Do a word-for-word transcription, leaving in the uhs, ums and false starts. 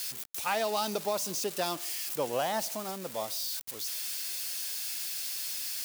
pile on the bus and sit down. The last one on the bus was